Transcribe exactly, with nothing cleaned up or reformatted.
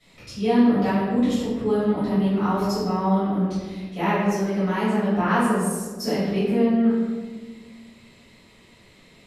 und da 'ne gute Struktur im Unternehmen aufzubauen und ja, wie so 'ne gemeinsame Basis zu entwickeln